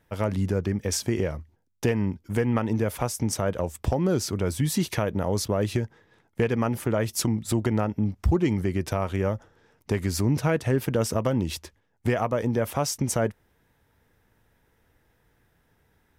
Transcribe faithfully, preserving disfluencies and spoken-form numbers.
Lieder dem S W R. Denn wenn man in der Fastenzeit auf Pommes oder Süßigkeiten ausweiche, werde man vielleicht zum sogenannten Pudding-Vegetarier. Der Gesundheit helfe das aber nicht. Wer aber in der Fastenzeit